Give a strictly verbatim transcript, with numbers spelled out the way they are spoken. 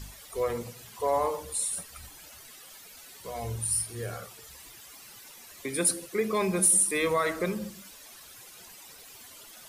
going calls forms. Yeah, you just click on this save icon